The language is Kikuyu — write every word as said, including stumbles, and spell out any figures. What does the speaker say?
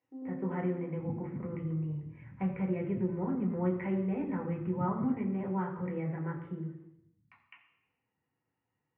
Ta tũharĩ ũnene gũkũ bũrũri-inĩ, aikari a Gĩthumo nĩ moĩkaine na wendi wao mũnene wa kũrĩa thamaki.